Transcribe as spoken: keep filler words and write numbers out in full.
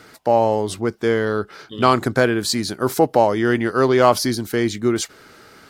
balls with their mm-hmm. non-competitive season, or football. You're in your early off-season phase. You go to